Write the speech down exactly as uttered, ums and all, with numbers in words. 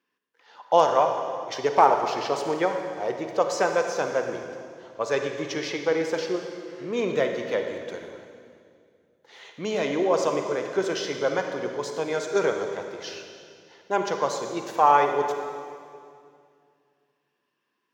Arra, és ugye Pál apostol is azt mondja, ha egyik tag szenved, szenved mind. Ha az egyik dicsőségben részesül, mindegyik együtt örül. Milyen jó az, amikor egy közösségben meg tudjuk osztani az örömöket is. Nem csak az, hogy itt fáj, ott